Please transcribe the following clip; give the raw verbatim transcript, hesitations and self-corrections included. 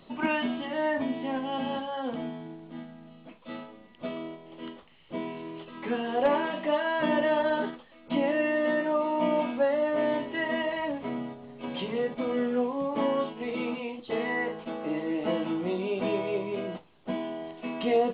presencia, cara a cara, quiero verte, que tu luz brille en mí, que